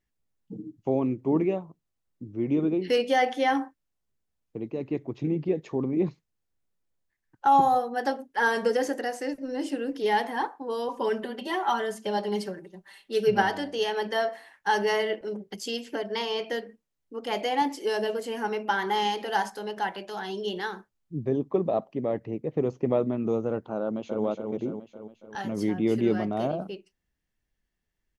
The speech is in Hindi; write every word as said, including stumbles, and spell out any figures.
फोन टूट गया, वीडियो भी गई। फिर क्या किया? फिर क्या किया? कुछ नहीं किया, छोड़ दिया। ओ मतलब दो हजार सत्रह से तुमने शुरू किया था, वो फोन टूट गया और उसके बाद तुमने छोड़ दिया। ये कोई बात हाँ। होती है? मतलब अगर अचीव करना है तो वो कहते हैं ना, अगर कुछ हमें पाना है तो रास्तों में कांटे तो आएंगे ना। बिल्कुल आपकी बात ठीक है। फिर उसके बाद मैंने दो हज़ार अठारह में शुरुआत करी, अपना अच्छा, वीडियो वीडियो शुरुआत बनाया। करी फिर।